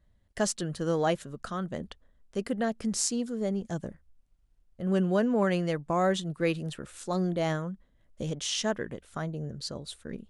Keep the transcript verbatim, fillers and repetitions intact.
Accustomed to the life of a convent, they could not conceive of any other. And when one morning their bars and gratings were flung down, they had shuddered at finding themselves free.